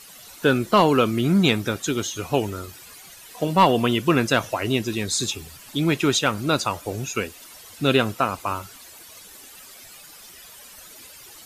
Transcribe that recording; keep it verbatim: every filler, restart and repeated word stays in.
等到了明年的这个时候呢，恐怕我们也不能再怀念这件事情了，因为就像那场洪水，那辆大巴，